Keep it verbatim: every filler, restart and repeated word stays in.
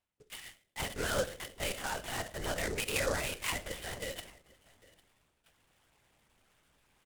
At most, they thought that another meteorite had descended.